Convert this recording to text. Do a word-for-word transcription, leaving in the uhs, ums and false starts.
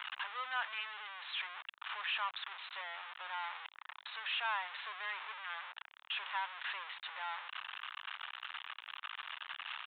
I will not name it in the street, for shops would say that I, so shy, so very ignorant, should have in face to die.